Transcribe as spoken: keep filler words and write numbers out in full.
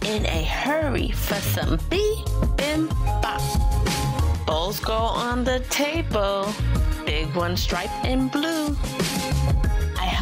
in a hurry for some bibimbap. Bowls go on the table, big one striped in blue.